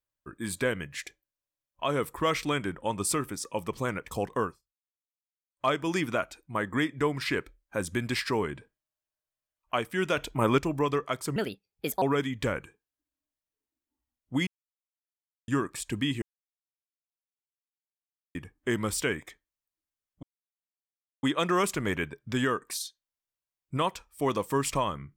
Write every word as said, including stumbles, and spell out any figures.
is damaged. I have crash-landed on the surface of the planet called Earth. I believe that my great dome ship has been destroyed. I fear that my little brother Aximili is already dead. We need Yeerks to be here. A mistake. We underestimated the Yeerks. Not for the first time.